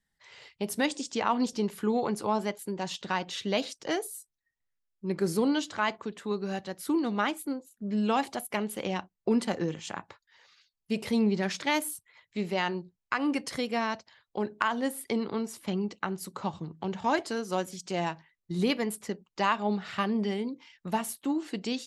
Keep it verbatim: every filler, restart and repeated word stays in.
Jetzt möchte ich dir auch nicht den Floh ins Ohr setzen, dass Streit schlecht ist. Eine gesunde Streitkultur gehört dazu, nur meistens läuft das Ganze eher unterirdisch ab. Wir kriegen wieder Stress, wir werden angetriggert und alles in uns fängt an zu kochen. Und heute soll sich der Lebenstipp darum handeln, was du für dich